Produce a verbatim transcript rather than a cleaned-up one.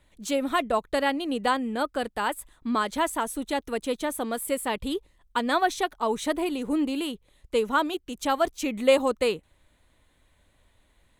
जेव्हा डॉक्टरांनी निदान न करताच माझ्या सासूच्या त्वचेच्या समस्येसाठी अनावश्यक औषधे लिहून दिली तेव्हा मी तिच्यावर चिडले होते.